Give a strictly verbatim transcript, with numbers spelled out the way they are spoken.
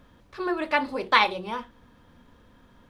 ทำไมบริการห่วยแตกอย่างเงี้ย